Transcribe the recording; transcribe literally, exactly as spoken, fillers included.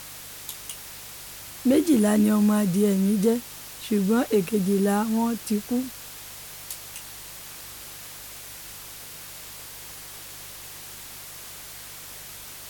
méjìlá ni ọmọ adìẹ mi jẹ́ ṣùgbọ́n èkejìlá wọn ti kú